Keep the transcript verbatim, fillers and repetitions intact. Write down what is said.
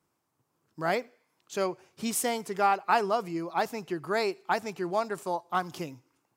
right? So he's saying to God, I love you. I think you're great. I think you're wonderful. I'm king.